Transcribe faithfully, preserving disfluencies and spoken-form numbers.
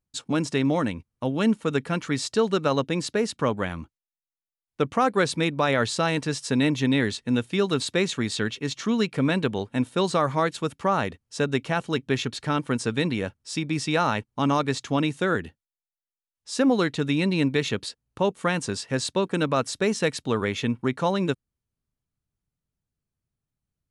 Wednesday morning, a win for the country's still developing space program. The progress made by our scientists and engineers in the field of space research is truly commendable and fills our hearts with pride, said the Catholic Bishops' Conference of India, C B C I, on August twenty-third. Similar to the Indian bishops, Pope Francis has spoken about space exploration, recalling the